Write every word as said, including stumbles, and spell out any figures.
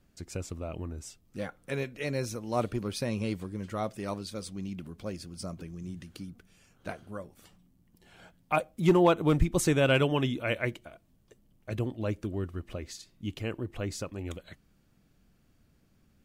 success of that one is. Yeah, and it, and as a lot of people are saying, hey, if we're going to drop the Elvis Festival, we need to replace it with something. We need to keep that growth. I, you know what? When people say that, I don't want to. I, I, I don't like the word replaced. You can't replace something of